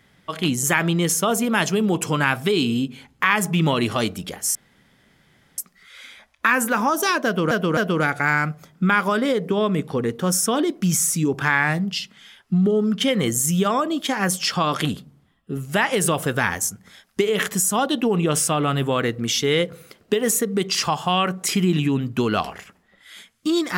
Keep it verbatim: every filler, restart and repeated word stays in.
زمینه ساز یه مجموعه متنوعی از بیماری‌های دیگه است. از لحاظ عدد و رقم مقاله ادعا میکنه تا سال بیست سی و پنج ممکنه زیانی که از چاقی و اضافه وزن به اقتصاد دنیا سالانه وارد میشه برسه به چهار تریلیون دلار. این